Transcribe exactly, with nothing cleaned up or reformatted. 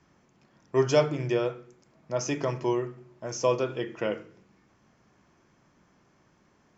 Rojak India Nasi Campur and Salted Egg Crab